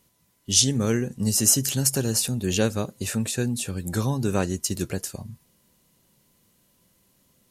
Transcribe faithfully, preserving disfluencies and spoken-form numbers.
Jmol nécessite l'installation de Java et fonctionne sur une grande variété de plates-formes.